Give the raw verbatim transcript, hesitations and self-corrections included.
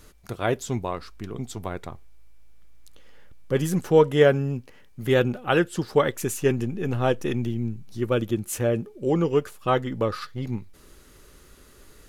drei zum Beispiel und so weiter. Bei diesem Vorgehen werden alle zuvor existierenden Inhalte in den jeweiligen Zellen ohne Rückfrage überschrieben.